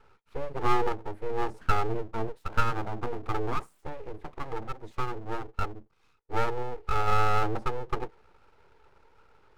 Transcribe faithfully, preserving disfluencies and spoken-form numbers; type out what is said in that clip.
في جيرانك وفي ناس حواليك مالكش قاعد قدام الترماس، الفكرة إن محدش يقعد جوه الترماس. يعني آه مثلا أنت